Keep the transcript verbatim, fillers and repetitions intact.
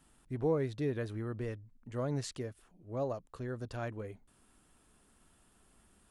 The boys did as we were bid, drawing the skiff well up clear of the tideway.